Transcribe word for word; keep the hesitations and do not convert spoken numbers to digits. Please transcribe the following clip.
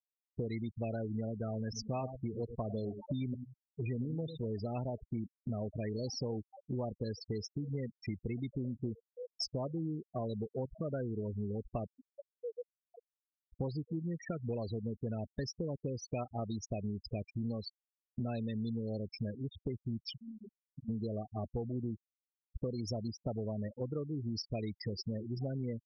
ktorí vytvárajú nelegálne skládky odpadov tým, že mimo svoje záhradky na okraji lesov, u artérskej studne či pri bytunku skladujú alebo odkladajú rôzny odpad. Pozitívne však bola zhodnotená pestovateľská a výstavnícka činnosť, najmä minuloročné úspechy Mindela a Pobudy, ktorí za vystavované odrody získali čestné uznanie